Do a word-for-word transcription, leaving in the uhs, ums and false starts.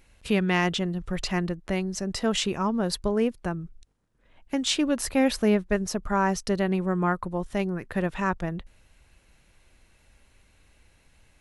She imagined and pretended things until she almost believed them. And she would scarcely have been surprised at any remarkable thing that could have happened.